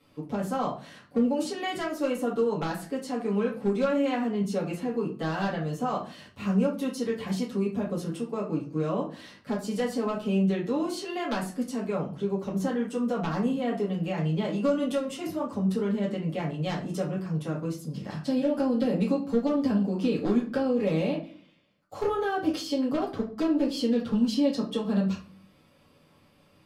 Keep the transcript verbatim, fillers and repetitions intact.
높아서 공공 실내 장소에서도 마스크 착용을 고려해야 하는 지역에 살고 있다라면서 방역 조치를 다시 도입할 것을 촉구하고 있고요. 각 지자체와 개인들도 실내 마스크 착용 그리고 검사를 좀 더 많이 해야 되는 게 아니냐, 이거는 좀 최소한 검토를 해야 되는 게 아니냐, 이 점을 강조하고 있습니다. 자, 이런 가운데 미국 보건당국이 올가을에 코로나 백신과 독감 백신을 동시에 접종하는